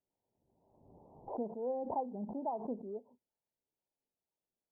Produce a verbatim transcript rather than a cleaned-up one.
此时他已经知道自己